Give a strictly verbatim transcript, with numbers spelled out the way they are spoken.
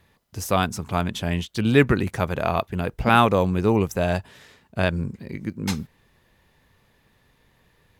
the science on climate change, deliberately covered it up, you know, ploughed on with all of their um,